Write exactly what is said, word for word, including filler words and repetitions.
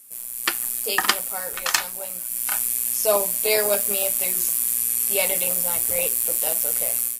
taking apart, reassembling. So bear with me if there's the editing's not great, but that's okay.